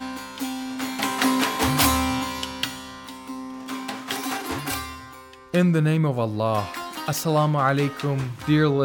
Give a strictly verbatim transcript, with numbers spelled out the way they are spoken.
In the name of Allah. Assalamu alaikum, dear listeners.